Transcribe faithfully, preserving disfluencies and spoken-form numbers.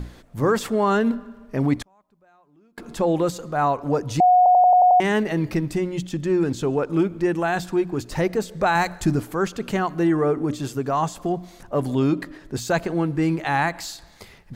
Verse one, and we talked about, Luke told us about what Jesus began and continues to do. And so what Luke did last week was take us back to the first account that he wrote, which is the Gospel of Luke, the second one being Acts.